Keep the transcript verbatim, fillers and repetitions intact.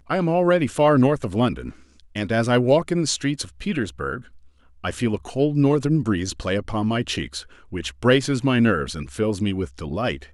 I am already far north of London, and as I walk in the streets of Petersburg, I feel a cold northern breeze play upon my cheeks, which braces my nerves and fills me with delight.